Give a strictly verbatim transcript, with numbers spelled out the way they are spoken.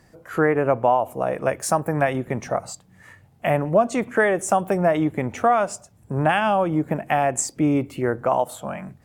created a ball flight, like something that you can trust. And once you've created something that you can trust, now you can add speed to your golf swing.